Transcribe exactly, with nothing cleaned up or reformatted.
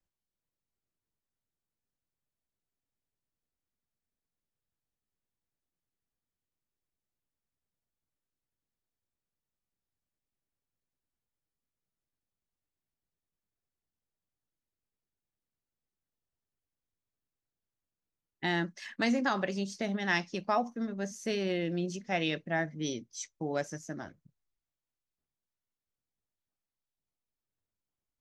É. Mas então, pra gente terminar aqui, qual filme você me indicaria pra ver, tipo, essa semana?